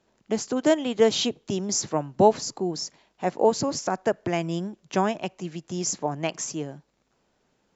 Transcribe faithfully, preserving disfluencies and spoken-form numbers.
the student leadership teams from both schools have also started planning joint activities for next year